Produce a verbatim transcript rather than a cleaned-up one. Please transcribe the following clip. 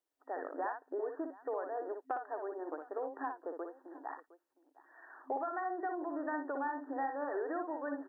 약 오십조 원에 육박하고 있는 것으로 파악되고 있습니다. 오바마 행정부 기간 동안 지난해 의료 부분